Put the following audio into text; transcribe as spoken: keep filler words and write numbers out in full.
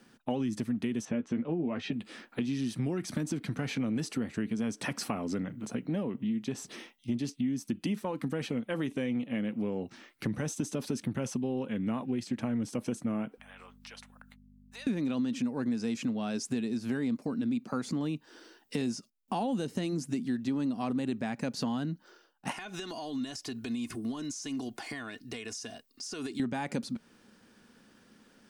all these different data sets and, oh, I should I use more expensive compression on this directory because it has text files in it. It's like, no, you just you can just use the default compression on everything and it will compress the stuff that's compressible and not waste your time with stuff that's not, and it'll just work. The other thing that I'll mention organization-wise that is very important to me personally is all of the things that you're doing automated backups on, have them all nested beneath one single parent data set so that your backups